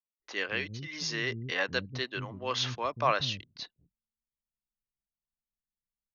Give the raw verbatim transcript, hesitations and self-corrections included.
été réutilisé et adapté de nombreuses fois par la suite.